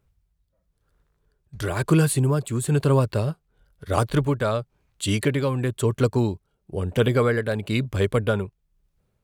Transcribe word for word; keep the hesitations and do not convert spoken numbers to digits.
Dracula cinema చూసిన తర్వాత రాత్రిపూట చీకటిగా ఉండే చోట్లకు ఒంటరిగా వెళ్ళడానికి భయపడ్డాను.